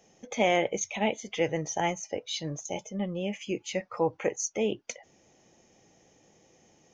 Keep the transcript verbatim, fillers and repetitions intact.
Solitaire is character-driven science fiction set in a near-future corporate state.